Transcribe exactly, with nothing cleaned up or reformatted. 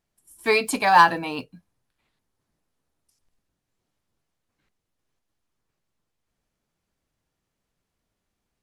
Food to go out and eat.